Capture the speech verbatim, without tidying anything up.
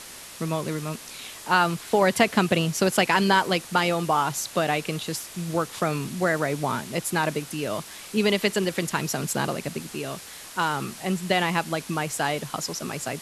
remotely remote, um, for a tech company. So it's like I'm not like my own boss, but I can just work from wherever I want. It's not a big deal. Even if it's in different time zone, it's not a, like a big deal. Um, and then I have like my side hustles and my side